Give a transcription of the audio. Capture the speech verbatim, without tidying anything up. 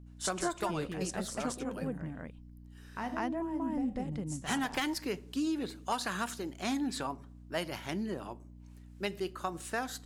som der står i Peters første brev. I don't mind betting. Han har ganske givet også haft en anelse om, hvad det handlede om. Men det kom først